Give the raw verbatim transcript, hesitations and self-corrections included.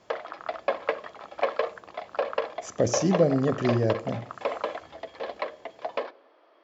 спасибо мне приятно